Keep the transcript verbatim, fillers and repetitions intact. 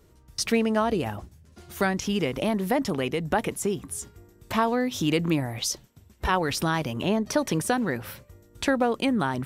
streaming audio, front heated and ventilated bucket seats, power heated mirrors, power sliding and tilting sunroof, turbo inline